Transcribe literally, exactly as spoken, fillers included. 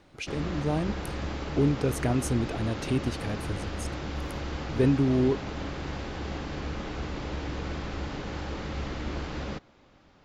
Abständen sein und das Ganze mit einer Tätigkeit versetzt. Wenn du